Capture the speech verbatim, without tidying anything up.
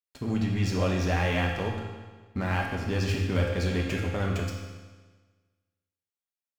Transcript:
úgy vizualizáljátok, mert ez, ez is egy következő lépcsőfok, nem csak